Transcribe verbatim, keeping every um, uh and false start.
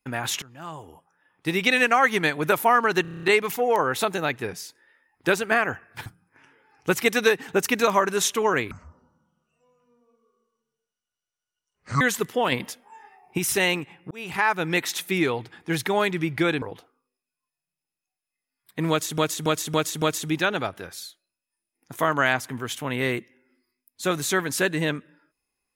The master, no. Did he get in an argument with the farmer the day before or something like this? Doesn't matter. Let's get to the, let's get to the heart of the story. Here's the point. He's saying, we have a mixed field. There's going to be good in the world. And what's, what's, what's, what's, what's to be done about this? The farmer asked in verse twenty-eight, so the servant said to him,